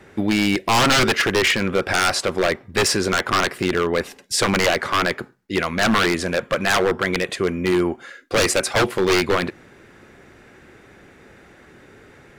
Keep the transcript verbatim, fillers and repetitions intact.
we honor the tradition of the past of like, this is an iconic theater with so many iconic, you know, memories in it, but now we're bringing it to a new place that's hopefully going to